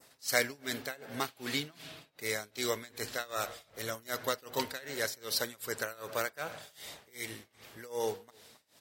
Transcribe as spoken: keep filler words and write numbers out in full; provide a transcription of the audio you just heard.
salud mental masculino, que antiguamente estaba en la unidad cuatro con Cari y hace dos años fue trasladado para acá. El, lo